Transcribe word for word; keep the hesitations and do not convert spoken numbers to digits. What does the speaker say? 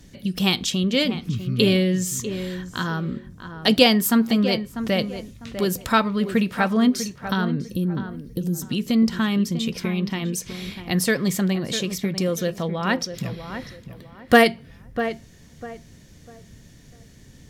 you can't change it, can't change is, is um, um, again, something, again, that, something that, that was probably was pretty prevalent, pretty prevalent um, in um, Elizabethan times and Shakespearean times, times, and certainly something and that certainly Shakespeare, something deals, Shakespeare with deals with a lot. Yeah. But, but, but, but